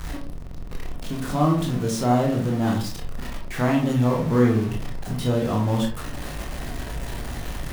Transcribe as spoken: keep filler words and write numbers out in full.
He clung to the side of the nest, trying to help Brood until he almost